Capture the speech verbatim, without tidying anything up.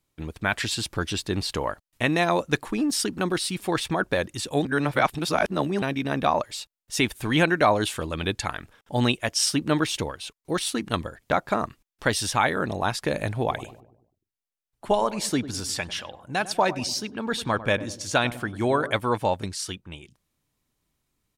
with mattresses purchased in-store. And now, the Queen Sleep Number C four Smart Bed is only ninety-nine dollars. Save three hundred dollars for a limited time, only at Sleep Number stores or sleep number dot com. Prices higher in Alaska and Hawaii. Quality sleep is essential, and that's why the Sleep Number Smart Bed is designed for your ever-evolving sleep need.